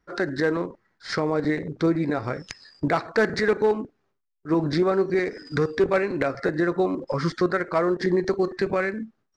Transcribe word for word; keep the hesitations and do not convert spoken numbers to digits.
Doctor যেন সমাজে তৈরি না হয়। ডাক্তার যেরকম রোগ জীবাণুকে ধরতে পারেন, ডাক্তার যেরকম অসুস্থতার কারণ চিহ্নিত করতে পারেন,